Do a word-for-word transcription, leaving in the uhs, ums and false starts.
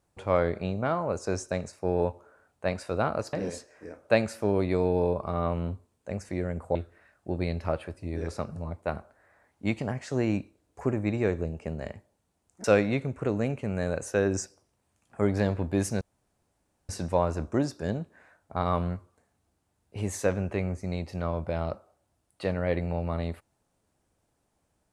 auto email that says thanks for thanks for that. I suppose. Yeah, yeah. Thanks for your um, thanks for your inquiry. We'll be in touch with you, yeah. or something like that. You can actually put a video link in there. So you can put a link in there that says, for example, Business Advisor Brisbane. Um, here's seven things you need to know about generating more money